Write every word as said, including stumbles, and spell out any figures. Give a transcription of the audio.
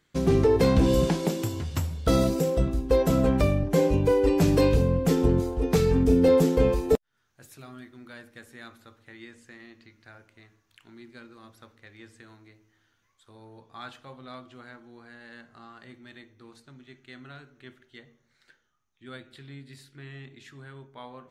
अस्सलाम वालेकुम गाइस, कैसे हैं आप सब? खैरियत से हैं? ठीक ठाक हैं? उम्मीद कर दूँ आप सब खैरियत से होंगे। सो so, आज का व्लॉग जो है वो है आ, एक मेरे एक दोस्त ने मुझे कैमरा गिफ्ट किया है, जो एक्चुअली जिसमें इशू है वो पावर